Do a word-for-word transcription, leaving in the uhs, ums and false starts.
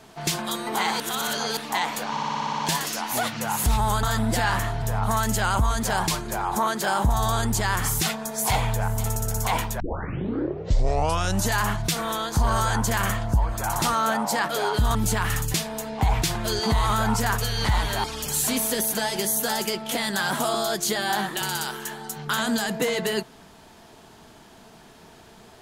혼자 혼자 혼자 혼자 혼자 혼자 혼자 혼자 혼자 혼자 She says like a slugger, can I hold ya? I'm like baby